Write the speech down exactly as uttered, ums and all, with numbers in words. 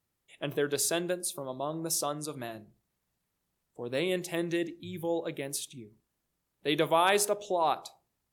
and their descendants from among the sons of men. For they intended evil against you. They devised a plot